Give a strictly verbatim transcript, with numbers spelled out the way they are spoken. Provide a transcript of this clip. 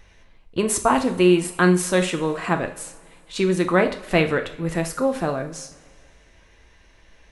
In spite of these unsociable habits, she was a great favourite with her schoolfellows.